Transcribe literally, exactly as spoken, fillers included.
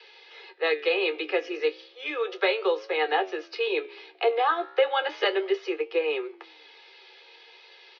that game because he's a huge Bengals fan. That's his team. And now they want to send him to see the game.